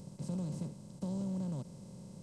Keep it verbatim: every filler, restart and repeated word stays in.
Eso no es todo en una noche.